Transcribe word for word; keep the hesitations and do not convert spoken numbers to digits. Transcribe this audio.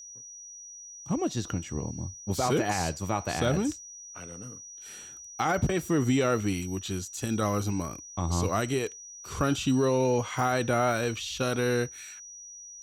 How much is Crunchyroll a month? Without Six? the ads. Without the Seven? ads. I don't know. I pay for V R V, which is ten dollars a month. Uh-huh. So I get Crunchyroll, High Dive, Shudder.